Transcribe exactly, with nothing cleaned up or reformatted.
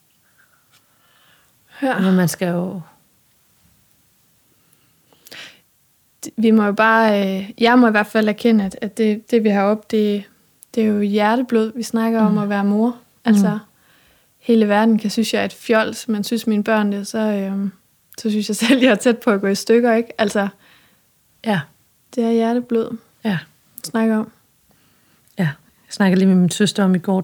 Ja. Men man skal jo... Vi må jo bare... Øh, jeg må i hvert fald erkende, at, at det, det, vi har op, det, det er jo hjerteblod. Vi snakker mm. om at være mor. Altså, mm. hele verden kan synes, jeg er et fjols. Man synes, mine børn det, så, øh, så synes jeg selv, jeg er tæt på at gå i stykker, ikke? Altså, ja. Det er hjerteblod. Ja. Snakker om. Ja. Jeg snakkede lige med min søster om i går,